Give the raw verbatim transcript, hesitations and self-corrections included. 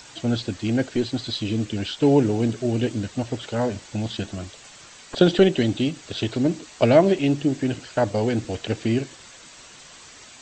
This one is the D McPherson's decision to restore law and order in the Knoflokskraal informal settlement. Since twenty twenty, the settlement along the N two twenty-five Bouwe and Potrefuur